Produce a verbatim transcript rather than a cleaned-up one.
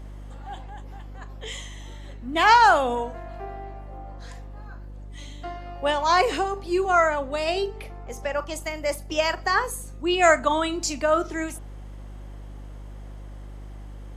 No. Well, I hope you are awake. Espero que estén despiertas. We are going to go through